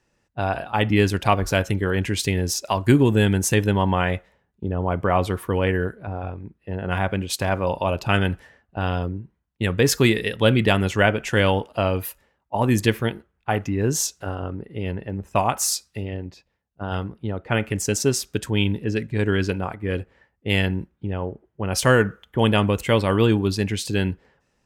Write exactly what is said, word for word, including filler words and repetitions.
uh, ideas or topics that I think are interesting is I'll Google them and save them on my, you know, my browser for later. Um, and, and I happen just to have a, a lot of time. And, um, you know, basically it led me down this rabbit trail of all these different ideas um, and, and thoughts and, um, you know, kind of consensus between is it good or is it not good? And, you know, when I started going down both trails, I really was interested in